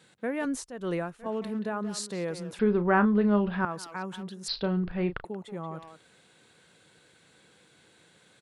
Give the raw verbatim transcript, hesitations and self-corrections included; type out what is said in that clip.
Very unsteadily I followed him down the stairs and through the rambling old house out into the stone-paved courtyard.